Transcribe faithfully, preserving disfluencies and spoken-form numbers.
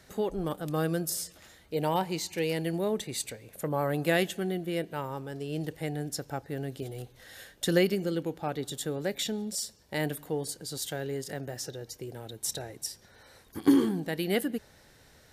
Important moments in our history and in world history, from our engagement in Vietnam and the independence of Papua New Guinea, to leading the Liberal Party to two elections, and of course as Australia's ambassador to the United States. That he never be